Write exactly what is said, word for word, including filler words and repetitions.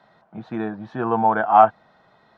You see the you see a little more of that